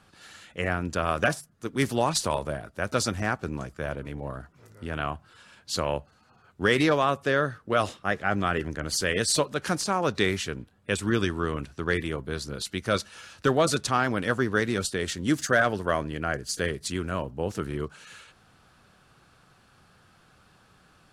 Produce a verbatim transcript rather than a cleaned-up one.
And uh, that's we've lost all that. That doesn't happen like that anymore, you know. So radio out there, well, I, I'm not even going to say it. So the consolidation has really ruined the radio business, because there was a time when every radio station, you've traveled around the United States, you know, both of you,